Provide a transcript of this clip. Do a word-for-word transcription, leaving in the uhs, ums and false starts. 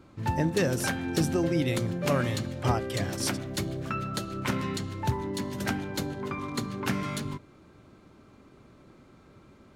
And this is the Leading Learning Podcast.